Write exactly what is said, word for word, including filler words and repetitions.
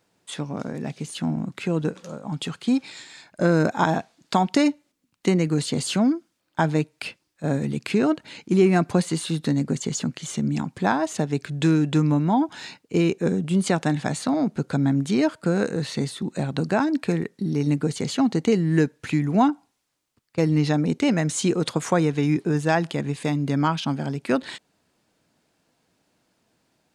sur euh, la question kurde euh, en Turquie, euh, a tenté des négociations avec euh, les Kurdes. Il y a eu un processus de négociation qui s'est mis en place avec deux, deux moments. Et euh, d'une certaine façon, on peut quand même dire que c'est sous Erdogan que les négociations ont été le plus loin qu'elles n'aient jamais été, même si autrefois il y avait eu Özal qui avait fait une démarche envers les Kurdes.